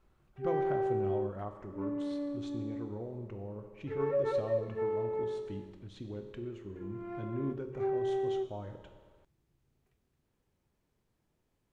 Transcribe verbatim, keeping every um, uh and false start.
About half an hour afterwards, listening at her own door, she heard the sound of her uncle's feet as he went to his room, and knew that the house was quiet.